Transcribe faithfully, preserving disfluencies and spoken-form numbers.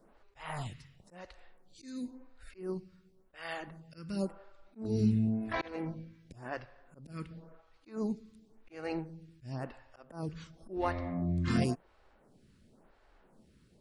bad, that you feel bad about me feeling bad about you feeling bad about what I